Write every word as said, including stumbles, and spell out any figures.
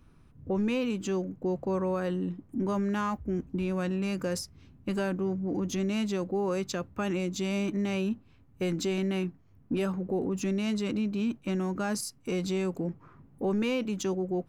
o meeɗi jogugo korowal ngomnaku diwal Legas diga duuɓi ujineje go'o e cappan e jeenai e jeenai yahugo ujineje ɗiɗi e nogas e jego. O meeɗi jogugo